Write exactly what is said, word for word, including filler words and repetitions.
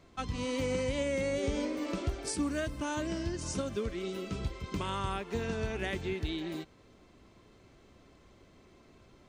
සුරතල් සොඳුරි මාග රැජිනී